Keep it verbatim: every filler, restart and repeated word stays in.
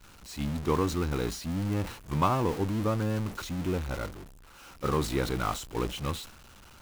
síň do rozlehlé síně v málo obývaném křídle hradu. Rozjařená společnost,